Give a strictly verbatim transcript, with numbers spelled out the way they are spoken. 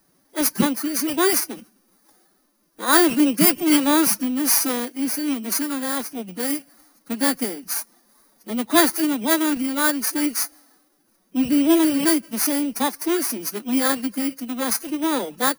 Es kommt diesen Leisten. I've been deeply immersed in this uh, issue in the international debate for decades. And the question of whether the United States would be willing to make the same tough choices that we advocate to the rest of the world. That